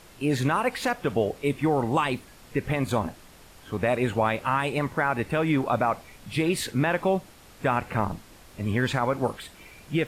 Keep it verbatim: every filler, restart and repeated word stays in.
is not acceptable if your life depends on it. So that is why I am proud to tell you about Jase Medical dot com. And here's how it works. You